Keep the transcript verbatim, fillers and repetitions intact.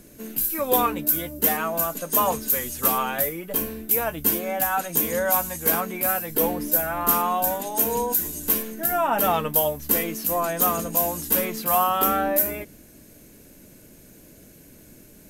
If you want to get down off the Bald Space ride, you gotta get out of here on the ground, you gotta go south. You're not on a Bald Space ride, on a Bald Space ride.